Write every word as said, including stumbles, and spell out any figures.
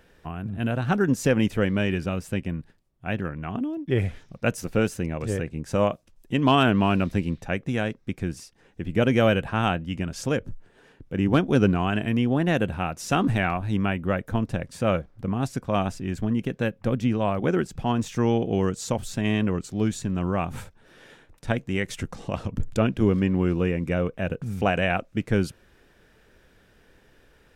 Mm. And at one hundred seventy-three metres, I was thinking, eight or a nine on? Yeah. That's the first thing I was yeah. thinking. So in my own mind, I'm thinking, take the eight, because if you got to go at it hard, you're going to slip. But he went with a nine, and he went at it hard. Somehow, he made great contact. So the masterclass is when you get that dodgy lie, whether it's pine straw or it's soft sand or it's loose in the rough, take the extra club. Don't do a Minwoo Lee and go at it mm. flat out, because